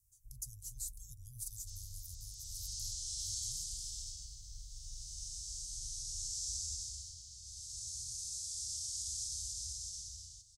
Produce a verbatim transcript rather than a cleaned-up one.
Potential speed loss is